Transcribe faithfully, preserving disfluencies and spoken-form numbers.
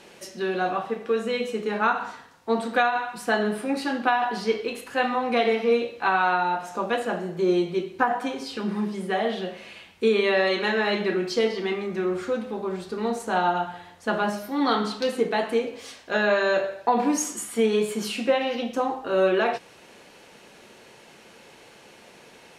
de l'avoir fait poser, et cetera. En tout cas, ça ne fonctionne pas. J'ai extrêmement galéré à... parce qu'en fait, ça faisait des, des pâtés sur mon visage. Et, euh, et même avec de l'eau tiède, j'ai même mis de l'eau chaude pour que justement ça, ça fasse fondre un petit peu ces pâtés. Euh, en plus, c'est super irritant. Euh, là,